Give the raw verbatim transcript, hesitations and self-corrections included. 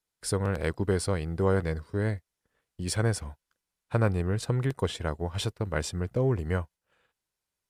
백성을 애굽에서 인도하여 낸 후에 이 산에서 하나님을 섬길 것이라고 하셨던 말씀을 떠올리며